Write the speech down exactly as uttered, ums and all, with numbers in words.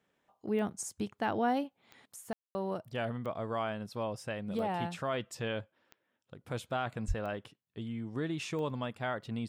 we don't speak that way. So yeah, I remember Orion as well saying that yeah. like he tried to like push back and say like, are you really sure that my character needs